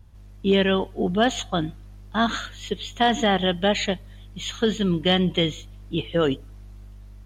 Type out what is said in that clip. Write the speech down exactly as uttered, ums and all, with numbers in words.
Иара убасҟан, ах, сыԥсҭазаара баша исхызымгандаз!- иҳәоит.